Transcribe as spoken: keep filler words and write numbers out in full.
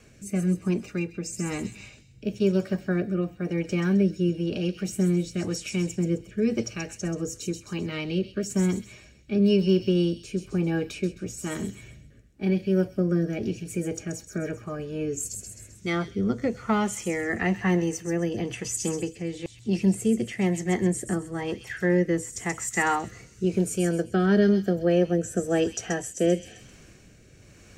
seven point three percent. If you look a little further down, the U V A percentage that was transmitted through the textile was two point nine eight percent and U V B two point zero two percent. And if you look below that, you can see the test protocol used. Now, if you look across here, I find these really interesting because you can see the transmittance of light through this textile. You can see on the bottom the wavelengths of light tested.